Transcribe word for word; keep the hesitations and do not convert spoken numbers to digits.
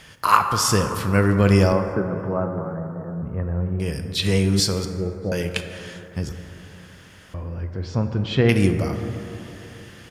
opposite from everybody else in the bloodline. And, you know, you get Jey Uso's like, oh, like there's something shady about it.